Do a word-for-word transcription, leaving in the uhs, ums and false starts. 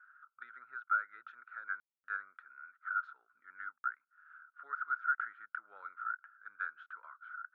leaving his baggage in Canon Dennington Castle near Newbury, forthwith retreated to Wallingford and thence to Oxford.